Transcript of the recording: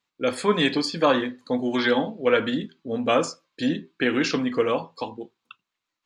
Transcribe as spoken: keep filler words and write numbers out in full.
La faune y est aussi variée: kangourous géants, wallabies, wombats, pies, perruches omnicolores, corbeaux.